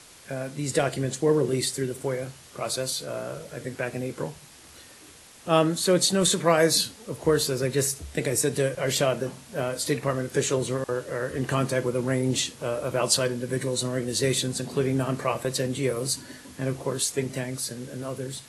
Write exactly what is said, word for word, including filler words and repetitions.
uh, these documents were released through the FOIA process, uh, I think back in April. Um, so it's no surprise, of course, as I just think I said to Arshad, that uh, State Department officials are, are in contact with a range uh, of outside individuals and organizations, including nonprofits, N G Os, and of course think tanks and, and others.